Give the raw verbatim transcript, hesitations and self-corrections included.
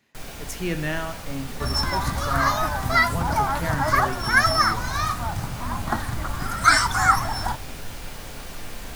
It's here now, and it is hosted by the wonderful Karen Blake.